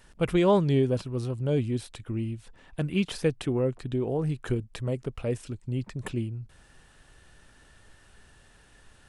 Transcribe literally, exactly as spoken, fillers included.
But we all knew that it was of no use to grieve, and each set to work to do all he could to make the place look neat and clean.